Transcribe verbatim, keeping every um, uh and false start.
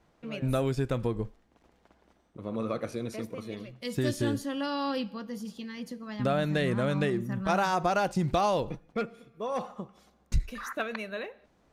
No, usted tampoco. Nos vamos de vacaciones cien por cien. Estos sí, son sí. solo hipótesis. ¿Quién ha dicho que vayamos no a vendéis, no vendéis. Para, para, chimpao. No. ¿Qué está vendiéndole?